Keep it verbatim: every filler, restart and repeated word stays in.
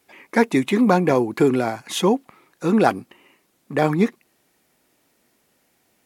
Các triệu chứng ban đầu thường là sốt, ớn lạnh, đau nhức.